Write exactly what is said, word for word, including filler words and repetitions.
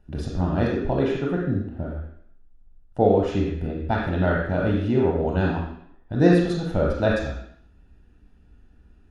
and a surprise that Polly should have written her, for she had been back in America a year or more now, and this was her first letter.